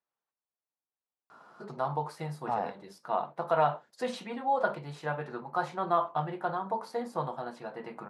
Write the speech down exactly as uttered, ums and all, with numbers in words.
あと南北戦争じゃないはい。ですか。だから、普通にシビルウォーだけで調べると、昔のなアメリカ南北戦争の話が出てくる